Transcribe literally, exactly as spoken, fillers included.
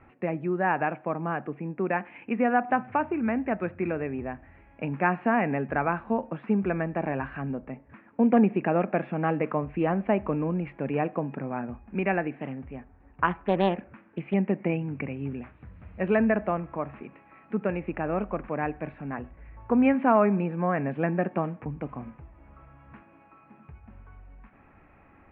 Te ayuda a dar forma a tu cintura y se adapta fácilmente a tu estilo de vida, en casa, en el trabajo o simplemente relajándote. Un tonificador personal de confianza y con un historial comprobado. Mira la diferencia. Hazte ver y siéntete increíble. Slendertone Core-Fit, tu tonificador corporal personal. Comienza hoy mismo en slendertone punto com.